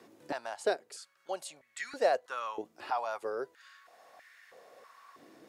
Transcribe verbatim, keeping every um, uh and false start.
M S X. Once you do that though, however,